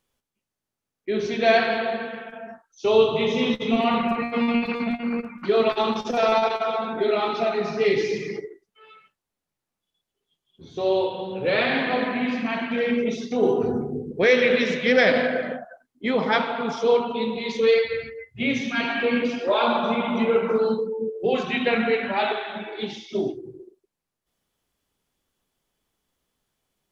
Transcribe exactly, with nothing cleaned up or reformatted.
You see that? So this is not your answer. Your answer is this. So rank of this matrix is two. When it is given, you have to show in this way. This matrix one three zero two, whose determinant value is two.